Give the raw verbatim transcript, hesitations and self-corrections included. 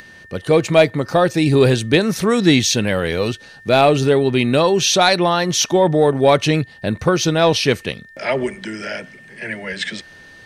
But Coach Mike McCarthy, who has been through these scenarios, vows there will be no sideline scoreboard watching and personnel shifting. I wouldn't do that anyways, because